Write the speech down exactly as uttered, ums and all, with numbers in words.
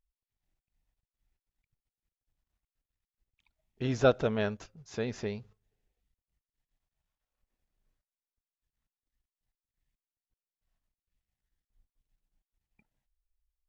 Exatamente. Sim, sim.